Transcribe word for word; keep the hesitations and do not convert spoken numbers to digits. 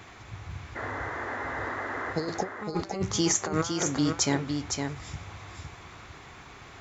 культиста на орбите